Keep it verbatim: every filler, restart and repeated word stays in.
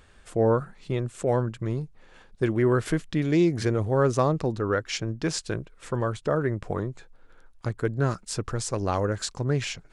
For he informed me that we were fifty leagues in a horizontal direction distant from our starting point. I could not suppress a loud exclamation.